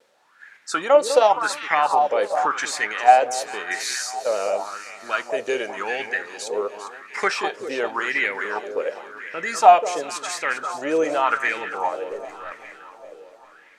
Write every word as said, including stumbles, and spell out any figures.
So you don't solve this problem by purchasing ad space uh, like they did in the old days, or push it via radio airplay. Now these options just are really not available on any level.